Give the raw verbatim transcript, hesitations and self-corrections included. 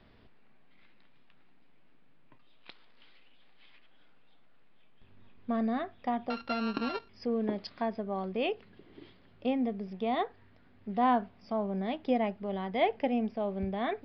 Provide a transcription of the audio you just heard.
Mana kartoskamizning suvini chiqazib oldik. Endi bizga dav sovuni kerak bo'ladi. Krem sovundan